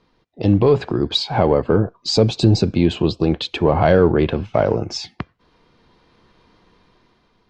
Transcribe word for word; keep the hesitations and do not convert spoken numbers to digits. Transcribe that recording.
In both groups, however, substance abuse was linked to a higher rate of violence.